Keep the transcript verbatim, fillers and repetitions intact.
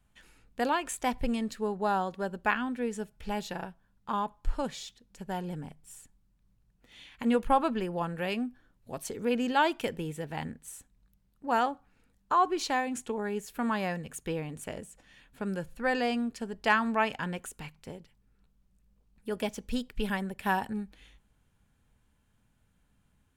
They're like stepping into a world where the boundaries of pleasure are pushed to their limits. And you're probably wondering, what's it really like at these events? Well, I'll be sharing stories from my own experiences, from the thrilling to the downright unexpected. You'll get a peek behind the curtain